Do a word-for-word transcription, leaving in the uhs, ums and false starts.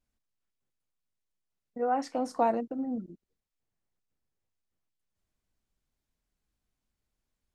Eu acho que é uns quarenta minutos.